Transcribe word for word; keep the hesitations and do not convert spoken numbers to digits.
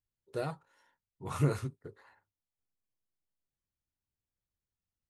بتاع